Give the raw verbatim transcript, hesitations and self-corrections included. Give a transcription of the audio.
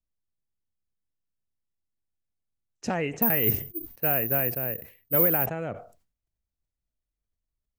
ใช่ใช่ใช่ใช่ใช่แล้วเวลาถ้าแบบ